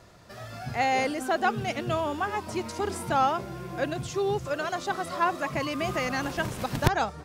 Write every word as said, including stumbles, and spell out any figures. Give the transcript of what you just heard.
اللي صدمني انه ما عطيت فرصه انه تشوف انه انا شخص حافظه كلماتها، يعني انا شخص بحضرها.